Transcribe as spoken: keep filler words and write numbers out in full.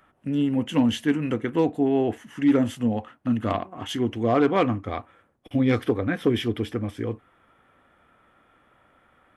にもちろんしてるんだけど、こう、フリーランスの何か仕事があれば、なんか翻訳とかね、そういう仕事してますよ。